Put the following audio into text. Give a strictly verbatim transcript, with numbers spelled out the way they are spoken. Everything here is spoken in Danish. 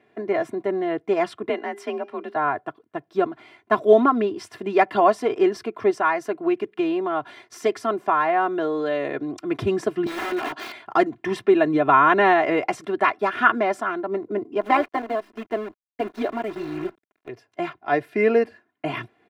Den der, sådan, den, det er sgu den, når jeg tænker på det, der, der, der, giver mig, der rummer mest. Fordi jeg kan også elske Chris Isaak, Wicked Game og Sex on Fire med, øh, med Kings of Leon, og, og du spiller Nirvana. Øh, altså, du ved, der, jeg har masser af andre, men, men jeg valgte den der, fordi den, den giver mig det hele. Fedt. Ja. I feel it. Ja.